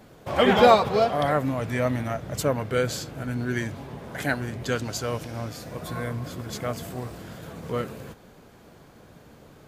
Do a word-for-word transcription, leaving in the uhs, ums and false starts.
Good job, boy. I have no idea. I mean, I, I tried my best. I didn't really, I can't really judge myself. You know, it's up to them. That's what the scouts are for. But